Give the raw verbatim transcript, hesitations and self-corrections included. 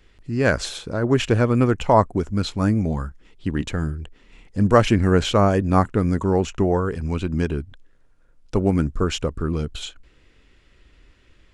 "Yes, I wish to have another talk with Miss Langmore," he returned, and brushing her aside, knocked on the girl's door and was admitted. The woman pursed up her lips.